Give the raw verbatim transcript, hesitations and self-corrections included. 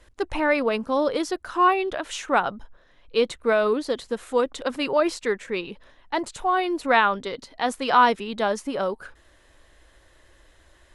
The periwinkle is a kind of shrub. It grows at the foot of the oyster tree, and twines round it as the ivy does the oak.